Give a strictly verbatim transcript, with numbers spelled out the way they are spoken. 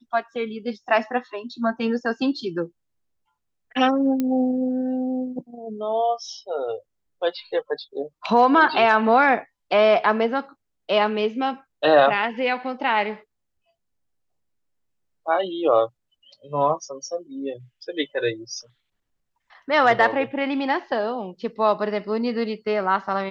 que pode ser lida de trás para frente, mantendo o seu sentido. Ah, nossa! Pode crer, pode crer. Roma Entendi. é amor é a mesma, é a mesma É, frase ao contrário. tá aí, ó. Nossa, não sabia. Não sabia que era isso. Meu, vai dar pra ir Droga. por eliminação. Tipo, ó, por exemplo, Unidunité lá,